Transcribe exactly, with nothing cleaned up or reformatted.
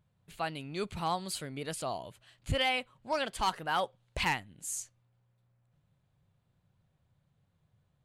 finding new problems for me to solve. Today, we're going to talk about pens.